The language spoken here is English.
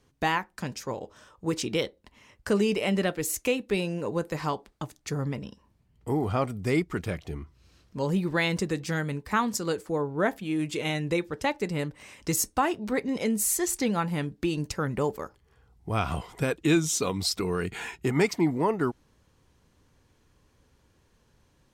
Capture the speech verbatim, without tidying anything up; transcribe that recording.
back control, which he did. Khalid ended up escaping with the help of Germany. Oh, how did they protect him? Well, he ran to the German consulate for refuge, and they protected him, despite Britain insisting on him being turned over. Wow, that is some story. It makes me wonder...